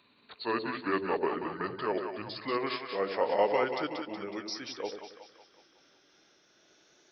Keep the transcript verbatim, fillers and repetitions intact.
Häufig werden aber Elemente auch künstlerisch frei verarbeitet, ohne Rücksicht auf